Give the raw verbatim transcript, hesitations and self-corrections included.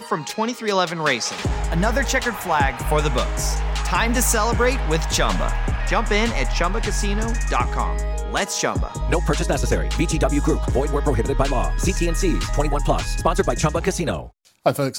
from twenty-three eleven Racing. Another checkered flag for the books. Time to celebrate with Chumba. Jump in at chumba casino dot com. Let's Chumba. No purchase necessary. V G W Group. Void where prohibited by law. See T and C's. twenty-one plus. Sponsored by Chumba Casino. Hi, folks.